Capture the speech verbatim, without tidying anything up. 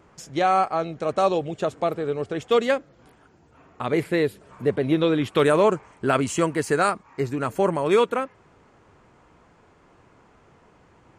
Ya han tratado muchas partes de nuestra historia. A veces, dependiendo del historiador, la visión que se da es de una forma o de otra.